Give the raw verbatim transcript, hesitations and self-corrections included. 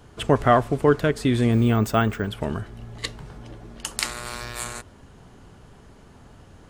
Much more powerful vortex using a neon sign transformer.